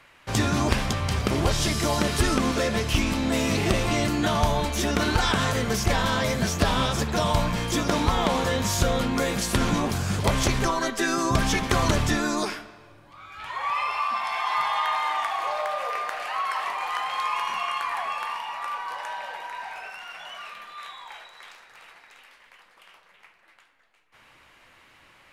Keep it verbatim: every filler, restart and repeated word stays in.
Do what you gonna do, baby, keep me hanging on to the light in the sky and the stars are gone, till the morning sun breaks through. What you gonna do, what you gonna do?